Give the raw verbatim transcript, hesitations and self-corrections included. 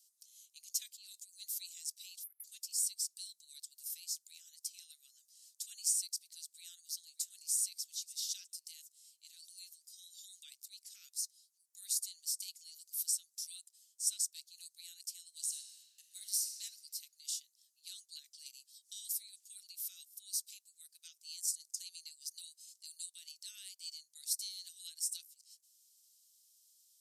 In Kentucky, Oprah Winfrey has paid for twenty-six billboards with the face of Breonna Taylor on them. twenty-six because Breonna was only twenty-six when she was shot to death in her Louisville home by three cops who burst in mistakenly looking for some drug suspect. You know, Breonna Taylor was an emergency medical technician, a young black lady. All three reportedly filed false paperwork about the incident, claiming there was no, there nobody died, they didn't burst in, a whole lot of stuff.